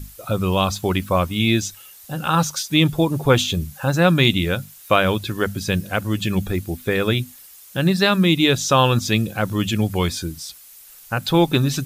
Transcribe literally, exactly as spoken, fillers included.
over the last forty-five years and asks the important question, has our media failed to represent Aboriginal people fairly, and is our media silencing Aboriginal voices? Our talk in this